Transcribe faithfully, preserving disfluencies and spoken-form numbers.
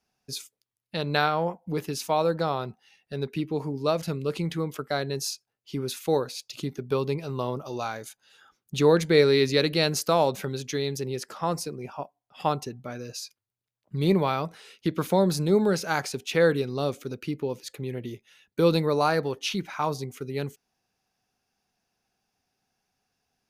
And now, with his father gone and the people who loved him looking to him for guidance, he was forced to keep the building and loan alive. George Bailey is yet again stalled from his dreams, and he is constantly ha- haunted by this. Meanwhile, he performs numerous acts of charity and love for the people of his community, building reliable, cheap housing for the unfortunate.